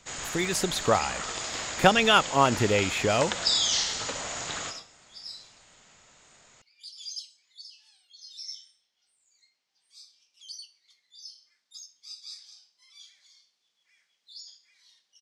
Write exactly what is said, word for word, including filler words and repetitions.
free to subscribe. Coming up on today's show,